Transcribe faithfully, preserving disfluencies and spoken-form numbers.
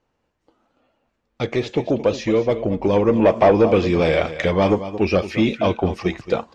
Aquesta ocupació va concloure amb la Pau de Basilea, que va posar fi al conflicte.